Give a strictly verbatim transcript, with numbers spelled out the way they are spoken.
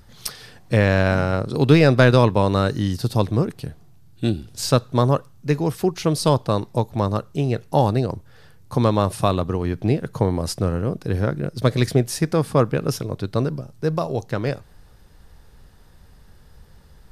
Eh, och då är en berg- och dalbana i totalt mörker. Mm. Så att man har, det går fort som satan och man har ingen aning om. Kommer man falla brådjupt ner? Kommer man snurra runt? Är det högre? Så man kan liksom inte sitta och förbereda sig eller något, utan det är bara, det är bara åka med.